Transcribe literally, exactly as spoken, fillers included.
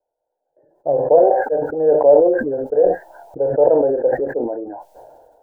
Al fons, és camí de còdols i després de sorra amb vegetació submarina.